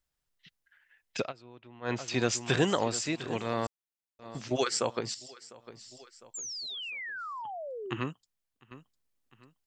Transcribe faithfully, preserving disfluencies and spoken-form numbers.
D also, du meinst, wie das drin aussieht oder wo es auch ist? Mhm.